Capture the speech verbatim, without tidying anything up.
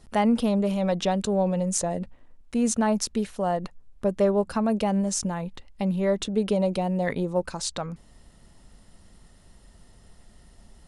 Then came to him a gentlewoman and said, These knights be fled, but they will come again this night, and here to begin again their evil custom.